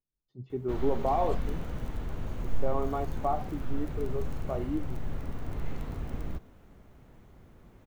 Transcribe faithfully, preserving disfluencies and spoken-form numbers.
sentido global, assim. Então é mais fácil de ir para os outros países.